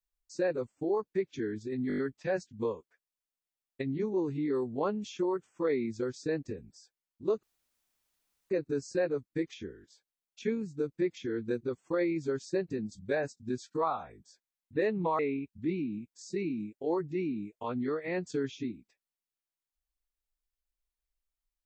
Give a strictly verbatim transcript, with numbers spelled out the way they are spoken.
set of four pictures in your test book, and you will hear one short phrase or sentence. Look at the set of pictures. Choose the picture that the phrase or sentence best describes. Then mark A, B, C, or D on your answer sheet.